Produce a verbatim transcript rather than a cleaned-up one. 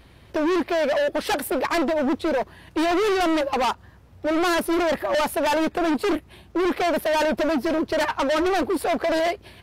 wiilkayga oo shakhsi gacanta ugu jiro iyo wiil la mid aba ilmahaas yarka waa sagaal iyo toban jir wiilkayga sagaal iyo toban jir jira aqoonniman ku soo kariyay